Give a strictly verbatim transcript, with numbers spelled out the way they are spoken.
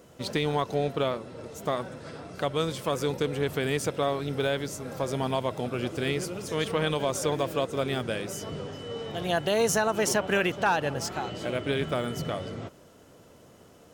A gente tem uma compra, está acabando de fazer um termo de referência para em breve fazer uma nova compra de trens, principalmente para a renovação da frota da linha dez. A linha dez ela vai ser a prioritária nesse caso? Ela é a prioritária nesse caso.